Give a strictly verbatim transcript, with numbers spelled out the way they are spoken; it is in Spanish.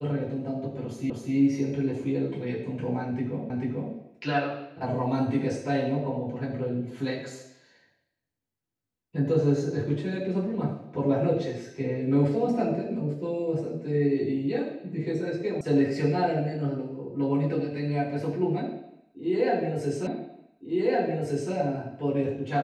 reggaetón tanto, pero sí, sí siempre le fui al reggaetón romántico, romántico. Claro. La romántica style, ¿no? Como por ejemplo el Flex. Entonces escuché Peso Pluma por las noches, que me gustó bastante, me gustó bastante y ya, dije, ¿sabes qué? Seleccionar al menos lo, lo bonito que tenga Peso Pluma y al menos esa, y al menos esa podría escuchar.